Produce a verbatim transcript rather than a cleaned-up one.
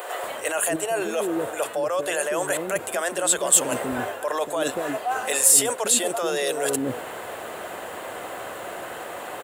En Argentina los, los porotos y las legumbres prácticamente no se consumen, por lo cual el cien por ciento de nuestro